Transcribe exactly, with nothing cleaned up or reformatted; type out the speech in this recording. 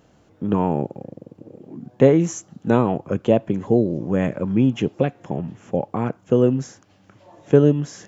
No, there is now a gaping hole where a major platform for art films films